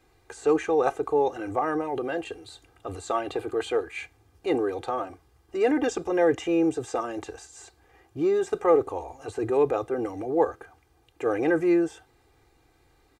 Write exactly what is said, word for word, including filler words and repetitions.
social, ethical, and environmental dimensions of the scientific research in real time. The interdisciplinary teams of scientists use the protocol as they go about their normal work, during interviews,